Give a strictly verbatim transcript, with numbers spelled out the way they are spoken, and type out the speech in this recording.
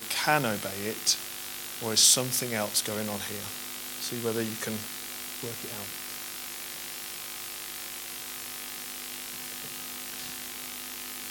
can obey it, or is something else going on here? See whether you can work it out.